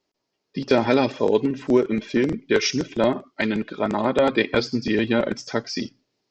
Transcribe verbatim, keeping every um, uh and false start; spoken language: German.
Dieter Hallervorden fuhr im Film "Der Schnüffler" einen Granada der ersten Serie als Taxi.